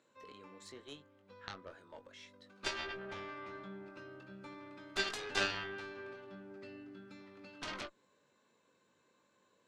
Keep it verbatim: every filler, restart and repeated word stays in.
طی موسیقی همراه ما باشید.